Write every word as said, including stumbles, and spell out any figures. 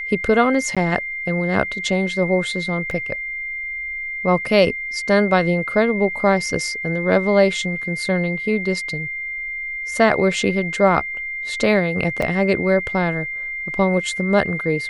He put on his hat and went out to change the horses on picket, while Kate, stunned by the incredible crisis and the revelation concerning Hugh Diston, sat where she had dropped, staring at the agate ware platter upon which the mutton grease